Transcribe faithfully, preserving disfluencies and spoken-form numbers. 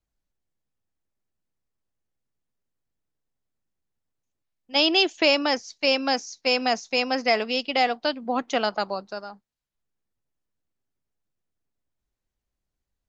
नहीं नहीं, famous famous famous famous dialogue, एक ही डायलॉग था जो बहुत चला था बहुत ज्यादा।